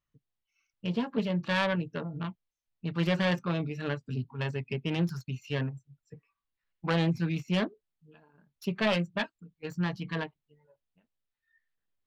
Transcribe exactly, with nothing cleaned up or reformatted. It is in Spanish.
Y ya, pues ya entraron y todo, ¿no? Y pues ya sabes cómo empiezan las películas, de que tienen sus visiones. No sé qué. Bueno, en su visión, la chica esta, porque es una chica la que tiene la visión,